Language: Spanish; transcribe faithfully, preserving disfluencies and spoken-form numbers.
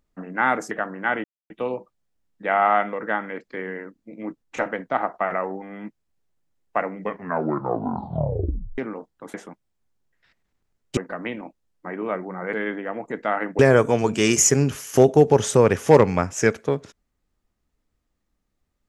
caminar, sí, caminar y, y todo, ya logran este, muchas ventajas para un para un buen, una buena decirlo. Entonces eso, buen camino, no hay duda alguna. De, digamos que estás en buen... Claro, como que dicen foco por sobre forma, ¿cierto?